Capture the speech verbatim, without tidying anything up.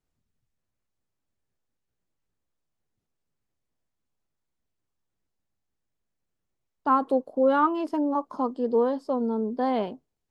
나도 고양이 생각하기도 했었는데,